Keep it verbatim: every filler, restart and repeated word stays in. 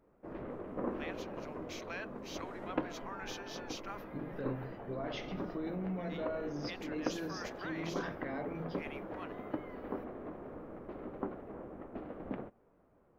Então, eu acho que foi uma das experiências que me marcaram. Que